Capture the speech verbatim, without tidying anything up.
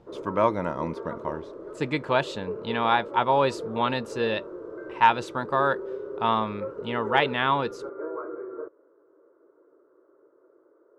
for Bell going to own sprint cars? It's a good question. You know, I've I've always wanted to have a sprint car. Um, you know, right now it's